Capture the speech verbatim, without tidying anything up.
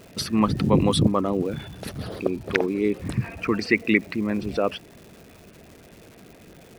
मस्त मौसम बना हुआ है। तो ये छोटी सी क्लिप थी, मैंने सोचा आप